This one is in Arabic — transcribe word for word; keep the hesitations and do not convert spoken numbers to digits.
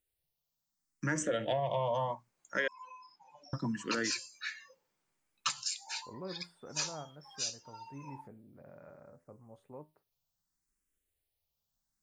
مثلا اه اه اه اي رقم مش قليل. والله بص، انا بقى عن نفسي يعني تفضيلي في ال- في المواصلات